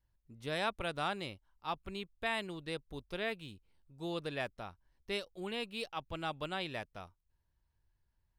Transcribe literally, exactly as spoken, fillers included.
जयाप्रदा ने अपनी भैनु दे पुत्तरै गी गोद लैता ते उ'नें गी अपना बनाई लैता।